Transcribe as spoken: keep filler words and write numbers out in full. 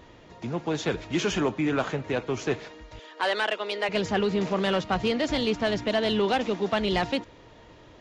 Y no puede ser. Y eso se lo pide la gente a todos ustedes. Además, recomienda que el Salud informe a los pacientes en lista de espera del lugar que ocupan y la fecha.